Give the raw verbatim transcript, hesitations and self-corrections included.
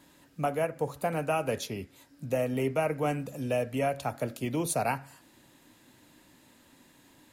مګر پوښتنه دا ده چې د لیبر ګوند له بیا ټاکل کېدو سره